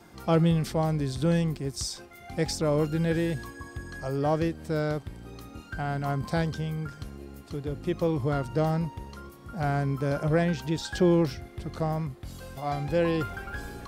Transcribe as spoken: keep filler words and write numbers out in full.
Armenian Fund is doing. It's extraordinary. I love it, uh, and I'm thanking to the people who have done and uh, arranged this tour to come. I'm very